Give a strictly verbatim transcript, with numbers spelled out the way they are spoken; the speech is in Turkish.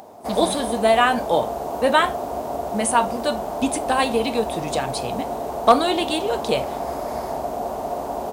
O sözü veren o. Ve ben mesela burada bir tık daha ileri götüreceğim şeyimi. Bana öyle geliyor ki